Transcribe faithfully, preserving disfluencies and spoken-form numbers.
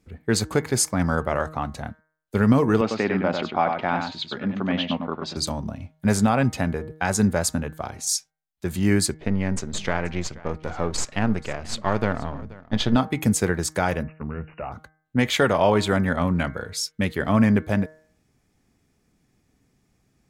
Here's a quick disclaimer about our content. The Remote Real Estate Investor Podcast is for informational purposes only and is not intended as investment advice. The views, opinions, and strategies of both the hosts and the guests are their own and should not be considered as guidance from Roofstock. Make sure to always run your own numbers, make your own independent